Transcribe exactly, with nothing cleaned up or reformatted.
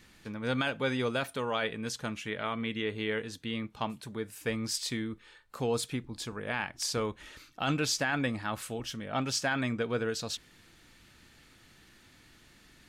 And no matter whether you're left or right in this country, our media here is being pumped with things to cause people to react. So understanding how fortunate we are, understanding that whether it's Australia,